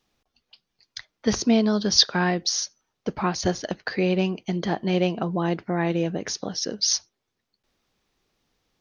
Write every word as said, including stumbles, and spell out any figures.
This manual describes the process of creating and detonating a wide variety of explosives.